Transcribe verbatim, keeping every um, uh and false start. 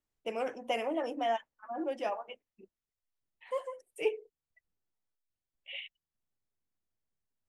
Tenemos, tenemos la misma edad, nada más nos llevamos diez. Sí,